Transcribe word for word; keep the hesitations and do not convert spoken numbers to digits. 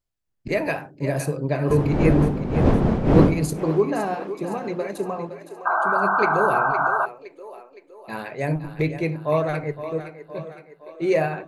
Dia nggak nggak su- nggak ngerugiin ngerugiin si pengguna, cuman ibaratnya cuma cuma ngeklik doang. Nah, yang bikin orang itu iya